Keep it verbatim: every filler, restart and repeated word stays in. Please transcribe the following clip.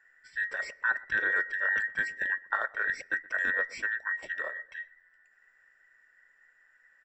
Si trasmette relativamente sviluppata rispetto alle relazioni confidenti.